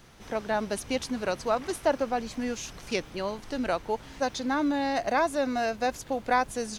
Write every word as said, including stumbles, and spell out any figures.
Program Bezpieczny Wrocław wystartowaliśmy już w kwietniu w tym roku. Zaczynamy razem we współpracy z